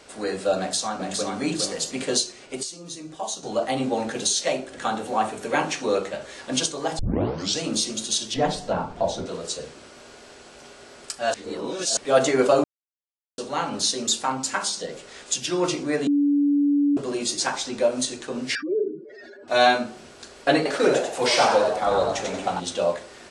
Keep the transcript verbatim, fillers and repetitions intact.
with um, excitement when he reads this, because it seems impossible that anyone could escape the kind of life of the ranch worker, and just a letter from the magazine seems to suggest that possibility. Uh, the idea of ownership of land seems fantastic. To George, it really believes it's actually going to come true, um, and it could foreshadow the parallel between Candy's dog.